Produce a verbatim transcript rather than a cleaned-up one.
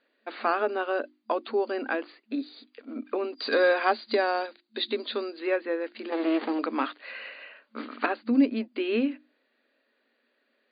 erfahrenere Autorin als ich und äh, hast ja bestimmt schon sehr, sehr, sehr viele Lesungen gemacht. Hast du eine Idee,